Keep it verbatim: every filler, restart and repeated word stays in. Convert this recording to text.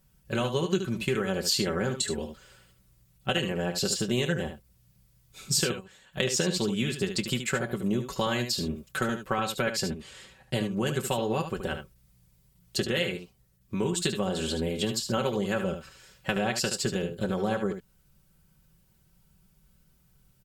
And although the computer had a C R M tool, I didn't have access to the internet. So I essentially used it to keep track of new clients and current prospects and, and when to follow up with them. Today, most advisors and agents not only have a have access to the, an elaborate